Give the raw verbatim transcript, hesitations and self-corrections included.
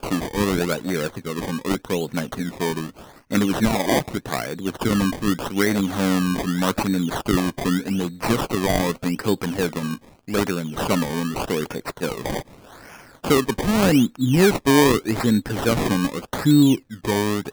earlier that year, I think it was in April of nineteen forty, and it was now occupied with German troops raiding homes and marching in the streets, and, and they just arrived in Copenhagen later in the summer when the story takes place. So at the time, Niels Bohr is in possession of two gold